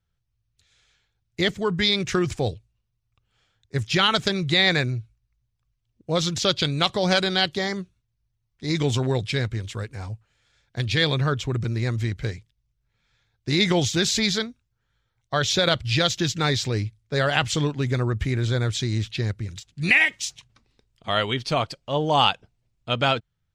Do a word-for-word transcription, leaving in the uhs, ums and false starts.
If we're being truthful, if Jonathan Gannon wasn't such a knucklehead in that game, the Eagles are world champions right now, and Jalen Hurts would have been the M V P. The Eagles this season are set up just as nicely. They are absolutely going to repeat as N F C East champions. Next! All right, we've talked a lot about